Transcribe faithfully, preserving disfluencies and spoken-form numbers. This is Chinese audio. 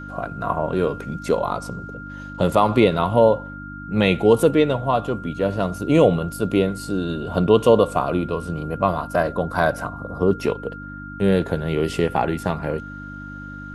团，然后又有啤酒啊什么的，很方便。然后美国这边的话就比较像是，因为我们这边是很多州的法律都是你没办法在公开的场合喝酒的，因为可能有一些法律上还有